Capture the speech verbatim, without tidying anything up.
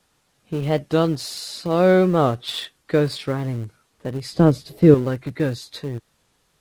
He had done so much ghost writing that he starts to feel like a ghost too.